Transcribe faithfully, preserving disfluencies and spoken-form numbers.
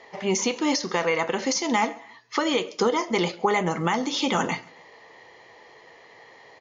Al principio de su carrera profesional fue directora de la Escuela Normal de Gerona.